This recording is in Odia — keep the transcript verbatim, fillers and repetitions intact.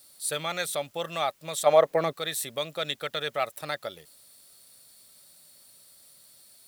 ସେମାନେ ସମ୍ପୂର୍ଣ୍ଣ ଆତ୍ମସମର୍ପଣ କରି ଶିବଙ୍କ ନିକଟରେ ପ୍ରାର୍ଥନା କଲେ।